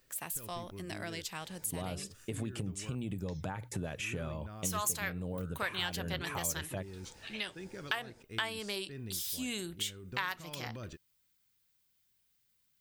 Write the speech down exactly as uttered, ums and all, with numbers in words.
successful in the early childhood setting. If we continue to go back to that show and so just ignore the Courtney, I'll jump in with this one. No, I'm, I am a huge advocate